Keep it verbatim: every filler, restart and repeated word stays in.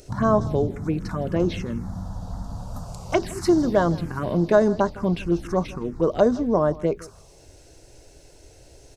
powerful retardation. Exiting the roundabout and going back onto the throttle will override the